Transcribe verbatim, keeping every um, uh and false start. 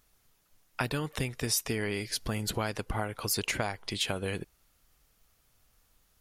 I don't think this theory explains why the particles attract each other.